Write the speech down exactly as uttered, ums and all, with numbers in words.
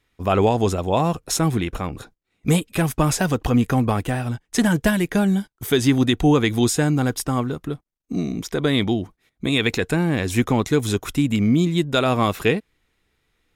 valoir vos avoirs sans vous les prendre. Mais quand vous pensez à votre premier compte bancaire, tu sais, dans le temps à l'école, là, vous faisiez vos dépôts avec vos cents dans la petite enveloppe. Là. Hum, c'était bien beau. Mais avec le temps, ce vieux compte-là vous a coûté des milliers de dollars en frais.